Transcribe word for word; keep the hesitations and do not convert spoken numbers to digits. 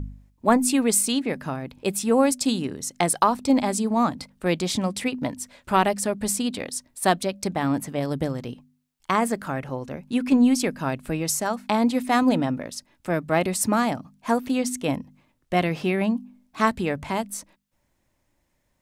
Once you receive your card, it's yours to use as often as you want for additional treatments, products, or procedures, subject to balance availability. As a cardholder, you can use your card for yourself and your family members for a brighter smile, healthier skin, better hearing, happier pets,